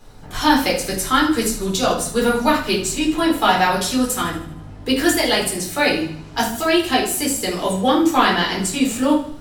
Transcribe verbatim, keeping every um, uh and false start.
Perfect for time-critical jobs with a rapid two point five hour cure time. Because they're latent free, a three-coat system of one primer and two floor